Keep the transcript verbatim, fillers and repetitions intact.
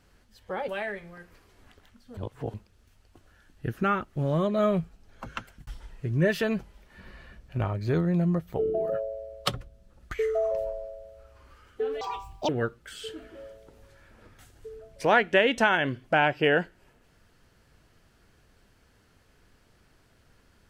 It's bright. Wiring worked. Helpful. If not, well, I don't know. Ignition and auxiliary number four. It works. It's like daytime back here.